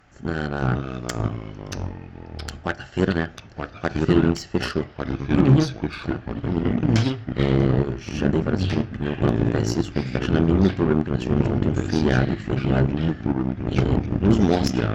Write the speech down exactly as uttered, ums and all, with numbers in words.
na, na, na quarta-feira, né? Quarta-feira o índice fechou. Quarta-feira o índice fechou. É, já dei várias vezes opinião quando acontece isso, quando fecha na mínima. O problema que nós tivemos ontem, um feriado, feriado, nos mostra